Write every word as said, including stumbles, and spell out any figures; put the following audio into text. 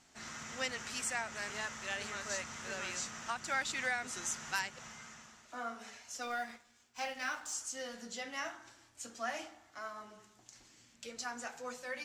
Win and peace out then. Yep, get out of here quick. I love you. Off to our shoot around. Bye. Um, so we're heading out to the gym now to play. Um, game time's at four thirty.